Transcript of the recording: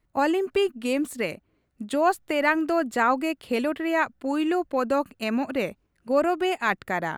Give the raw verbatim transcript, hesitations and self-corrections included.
Olympic games ᱨᱮ ᱡᱚᱥ ᱛᱮᱨᱟᱝ ᱫᱚ ᱡᱟᱣᱜᱮ ᱠᱷᱮᱞᱚᱸᱰ ᱨᱮᱭᱟᱜ ᱯᱩᱭᱞᱩ ᱯᱚᱫᱚᱠ ᱮᱢᱚᱜ ᱨᱮ ᱜᱚᱨᱚᱵᱮ ᱟᱴᱠᱟᱨᱟ ᱾